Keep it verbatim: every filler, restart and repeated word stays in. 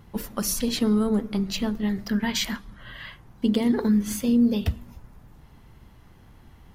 of ossetian women and children to Russia began on the same day.